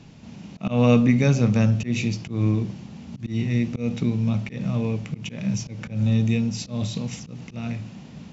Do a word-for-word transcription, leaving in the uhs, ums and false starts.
Our biggest advantage is to be able to market our project as a Canadian source of supply.